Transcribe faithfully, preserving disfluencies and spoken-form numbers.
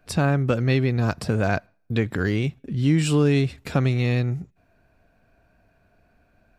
time, but maybe not to that degree. Usually coming in